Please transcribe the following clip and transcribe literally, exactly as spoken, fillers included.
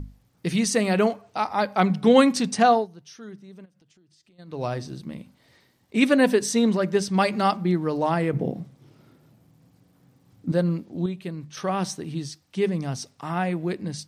If he's saying, I don't, I, I'm going to tell the truth even if the truth scandalizes me, even if it seems like this might not be reliable, then we can trust that he's giving us eyewitness